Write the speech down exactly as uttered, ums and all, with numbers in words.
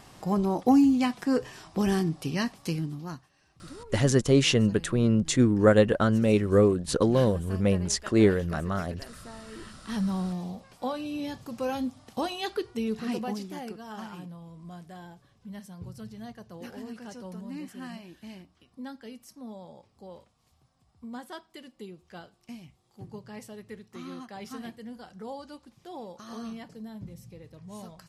この翻訳ボランティアっていうのは The hesitation between two rutted, unmade roads alone remains clear in my mind. あの翻訳ボラン翻訳っていう言葉自体が、はい、あのまだ皆さんご存じない方多いかと思うんですけど、ねはいええ、なんかいつもこう混ざってるっていうか、ええ、こう誤解されてるっていうか一緒になってるのが朗読と翻訳なんですけれども、はい、